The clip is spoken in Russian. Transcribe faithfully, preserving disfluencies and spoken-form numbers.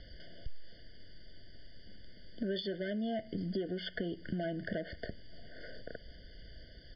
Выживание с девушкой Майнкрафт.